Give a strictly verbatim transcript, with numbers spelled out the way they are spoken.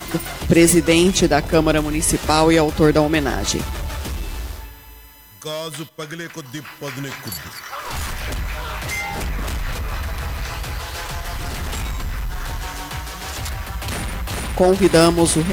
presidente da Câmara Municipal e autor da homenagem. Gazu pagile koddi padne koddi. Convidamos o